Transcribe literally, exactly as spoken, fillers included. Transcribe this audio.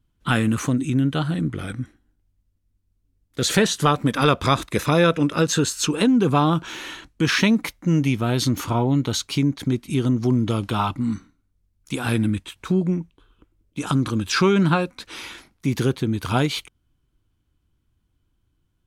eine von ihnen daheim bleiben. Das Fest ward mit aller Pracht gefeiert, und als es zu Ende war, beschenkten die weisen Frauen das Kind mit ihren Wundergaben, die eine mit Tugend, die andere mit Schönheit, die dritte mit Reichtum.